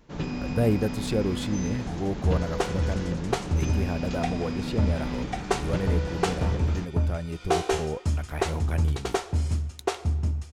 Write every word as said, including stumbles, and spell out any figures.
Thaa ithatũ cia rũcinĩ gũgũkorwo na gabura kanini ĩkĩhanda thaa mũgwanja cia mĩaraho. Riũa nĩ rĩkumĩra, ũmũthĩ nĩ gũtanyĩtwo gũkorwo na kaheho kanini.